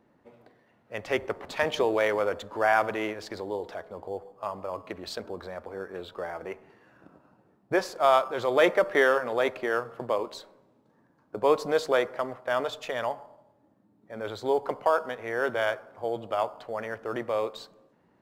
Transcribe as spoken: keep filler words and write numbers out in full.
and take the potential away, whether it's gravity. This gets a little technical, um, but I'll give you a simple example here, is gravity. This, uh, there's a lake up here and a lake here for boats. The boats in this lake come down this channel, and there's this little compartment here that holds about twenty or thirty boats.